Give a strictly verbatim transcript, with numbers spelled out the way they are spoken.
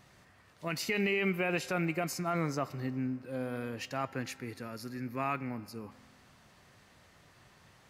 Und hier neben werde ich dann die ganzen anderen Sachen hin äh, stapeln später, also den Wagen und so.